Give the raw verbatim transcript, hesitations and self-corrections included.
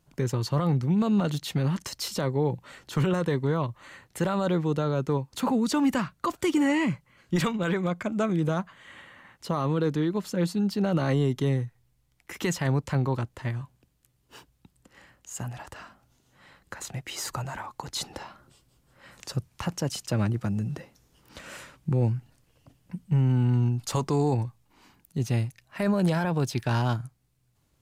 돼서 저랑 눈만 마주치면 하트 치자고 졸라대고요. 드라마를 보다가도 저거 오 점이다! 껍데기네! 이런 말을 막 한답니다. 저 아무래도 일곱 살 순진한 아이에게 크게 잘못한 것 같아요. 싸늘하다. 가슴에 비수가 날아와 꽂힌다. 저 타짜 진짜 많이 봤는데 뭐 음, 저도 이제 할머니 할아버지가